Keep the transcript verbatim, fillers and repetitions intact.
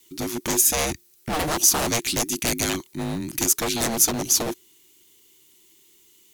de vous passer le morceau avec Lady Gaga. Mmh, qu'est-ce que je l'aime ce morceau.